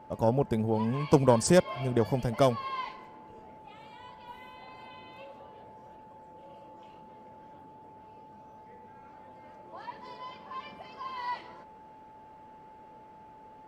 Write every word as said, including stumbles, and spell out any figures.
Đã có một tình huống tung đòn siết nhưng đều không thành công.